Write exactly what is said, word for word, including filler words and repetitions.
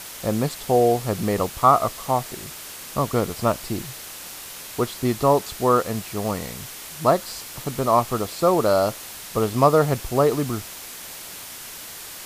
and Miss Toll had made a pot of coffee. Oh good, it's not tea. Which the adults were enjoying. Lex had been offered a soda, but his mother had politely re-